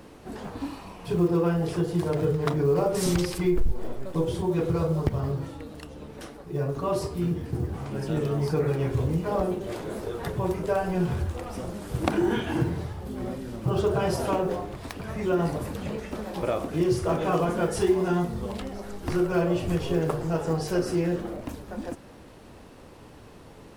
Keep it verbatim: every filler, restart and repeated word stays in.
Przygotowanie sesji zapewne Biuro Rady Miejskiej, obsługę prawną pan Jankowski, mam nadzieję, że nikogo nie pominąłem w powitaniu. Proszę Państwa, chwila jest taka wakacyjna, zebraliśmy się na tę sesję